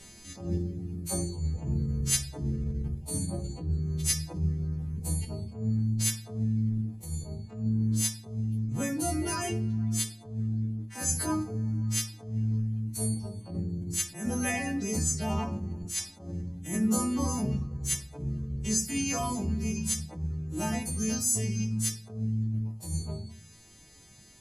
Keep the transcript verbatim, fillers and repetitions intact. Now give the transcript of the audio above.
When the night has come and the land is dark and the moon is the only light we'll see,